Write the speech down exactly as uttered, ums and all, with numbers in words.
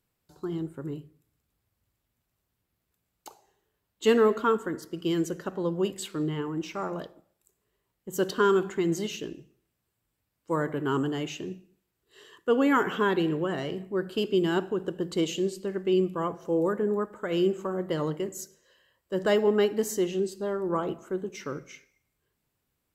plan for me. General Conference begins a couple of weeks from now in Charlotte. It's a time of transition for our denomination. But we aren't hiding away. We're keeping up with the petitions that are being brought forward, and we're praying for our delegates that they will make decisions that are right for the church.